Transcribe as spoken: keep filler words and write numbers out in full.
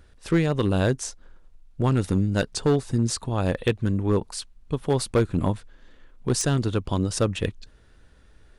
Three other lads, one of them that tall thin squire Edmund Wilkes, before spoken of, were sounded upon the subject.